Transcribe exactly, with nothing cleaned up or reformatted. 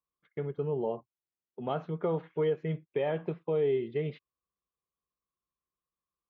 Fiquei muito no LoL. O máximo que eu fui assim perto foi Genshin.